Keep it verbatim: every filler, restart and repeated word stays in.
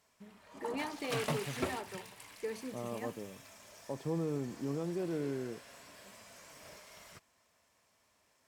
영양제 되게 중요하죠. 열심히 아, 드세요? 맞아요. 어, 저는 영양제를